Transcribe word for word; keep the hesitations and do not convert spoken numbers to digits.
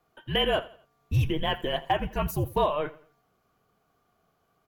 Let up, even after having come so far.